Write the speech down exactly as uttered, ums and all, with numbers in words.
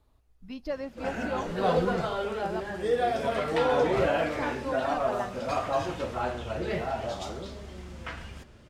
Dicha desviación fue controlada por el usando una palanca.